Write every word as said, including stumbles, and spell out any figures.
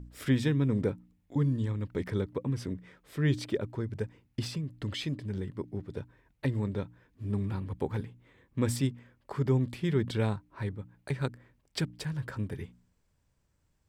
Freezer ꯃꯅꯨꯡꯗ ꯎꯟ ꯌꯥꯝꯅ ꯄꯩꯈꯠꯂꯛꯄ ꯑꯃꯁꯨꯡ ꯐ꯭ꯔꯤꯖꯀꯤ ꯑꯀꯣꯏꯕꯗ ꯏꯁꯤꯡ ꯇꯨꯡꯁꯤꯟꯗꯨꯅ ꯂꯩꯕ ꯎꯕꯗ ꯑꯩꯉꯣꯟꯗ ꯅꯨꯡꯅꯥꯡꯕ ꯄꯣꯛꯍꯜꯂꯤ ꯫ ꯃꯁꯤ ꯈꯨꯗꯣꯡꯊꯤꯔꯣꯏꯗ꯭ꯔꯥ ꯍꯥꯏꯕ ꯑꯩꯍꯥꯛ ꯆꯞ ꯆꯥꯅ ꯈꯪꯗꯔꯦ ꯫